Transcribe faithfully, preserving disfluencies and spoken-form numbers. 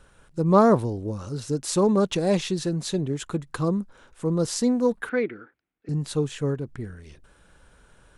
The marvel was that so much ashes and cinders could come from a single crater in so short a period.